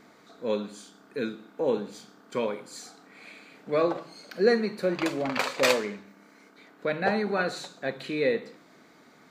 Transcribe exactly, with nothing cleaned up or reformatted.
All's, all's toys. Well, let me tell you one story. When I was a kid,